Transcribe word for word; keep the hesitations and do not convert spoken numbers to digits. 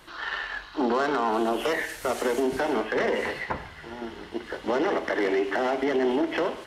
Bueno, no sé, la pregunta no sé. Bueno, los periodistas vienen mucho